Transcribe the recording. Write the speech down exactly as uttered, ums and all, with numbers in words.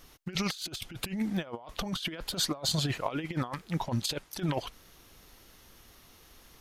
Mittels des bedingten Erwartungswertes lassen sich alle genannten Konzepte noch